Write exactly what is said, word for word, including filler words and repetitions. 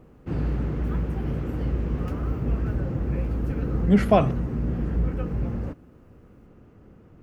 Bin gespannt.